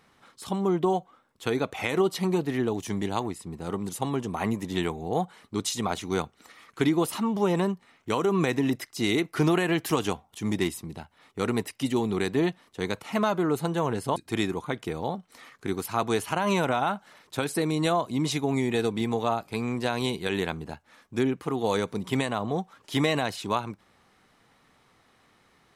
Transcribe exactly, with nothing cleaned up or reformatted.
선물도 저희가 배로 챙겨드리려고 준비를 하고 있습니다. 여러분들 선물 좀 많이 드리려고 놓치지 마시고요. 그리고 삼 부에는 여름 메들리 특집 그 노래를 틀어줘 준비되어 있습니다. 여름에 듣기 좋은 노래들 저희가 테마별로 선정을 해서 드리도록 할게요. 그리고 사 부에 사랑해요라 절세미녀 임시공휴일에도 미모가 굉장히 열일합니다. 늘 푸르고 어여쁜 김혜나무 김혜나 씨와 함께